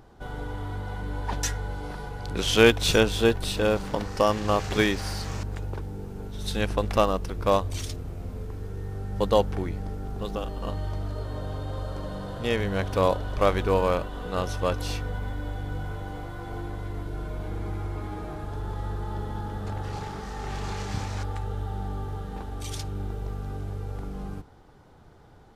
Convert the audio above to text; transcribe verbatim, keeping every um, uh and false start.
Życie, życie, fontanna, please. Czy nie fontana, tylko wodopój. No, a. Nie wiem, jak to prawidłowo nazwać.